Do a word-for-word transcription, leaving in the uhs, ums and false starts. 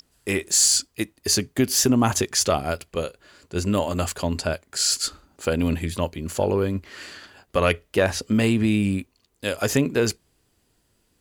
it's it, it's a good cinematic start, but there's not enough context for anyone who's not been following. But I guess maybe I think there's